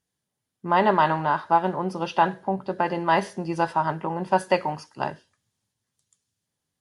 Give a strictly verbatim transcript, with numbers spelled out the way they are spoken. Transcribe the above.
Meiner Meinung nach waren unsere Standpunkte bei den meisten dieser Verhandlungen fast deckungsgleich.